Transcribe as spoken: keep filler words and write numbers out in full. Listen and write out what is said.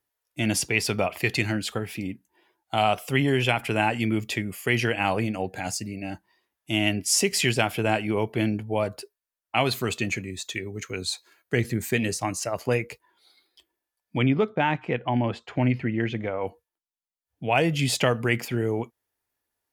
in a space of about fifteen hundred square feet. Uh, three years after that, you moved to Fraser Alley in Old Pasadena. And six years after that, you opened what I was first introduced to, which was Breakthrough Fitness on South Lake. When you look back at almost twenty-three years ago, why did you start Breakthrough?